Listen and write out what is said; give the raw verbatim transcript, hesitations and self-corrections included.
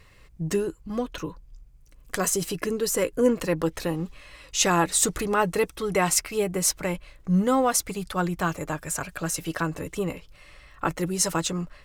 D. Motru, clasificându-se între bătrâni și ar suprima dreptul de a scrie despre noua spiritualitate dacă s-ar clasifica între tineri. Ar trebui să facem